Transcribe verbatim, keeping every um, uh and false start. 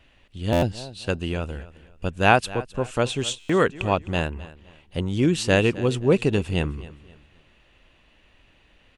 "Yes," said the other, "but that's what Professor Stewart taught men, and you said it was wicked of him."